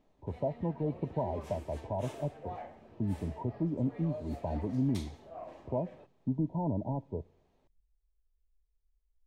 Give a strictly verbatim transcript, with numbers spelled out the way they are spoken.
Professional-grade supplies backed by product experts, so you can quickly and easily find what you need. Plus, you can count on access